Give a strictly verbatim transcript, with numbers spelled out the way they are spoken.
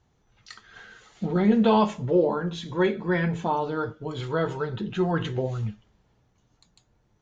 Randolph Bourne's great-grandfather was Reverend George Bourne.